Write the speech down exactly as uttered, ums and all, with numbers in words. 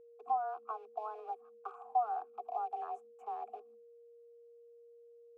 or um, born with a horror of organized charity.